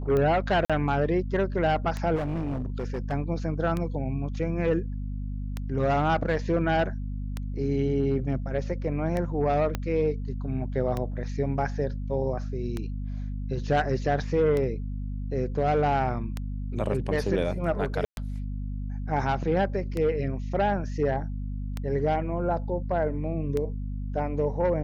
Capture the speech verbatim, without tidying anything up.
Cuidado que a Madrid creo que le va a pasar lo mismo, porque se están concentrando como mucho en él, lo van a presionar y me parece que no es el jugador que, que como que bajo presión va a hacer todo así, echa, echarse eh, toda la, la responsabilidad. Encima, porque, ajá, fíjate que en Francia él ganó la Copa del Mundo estando joven,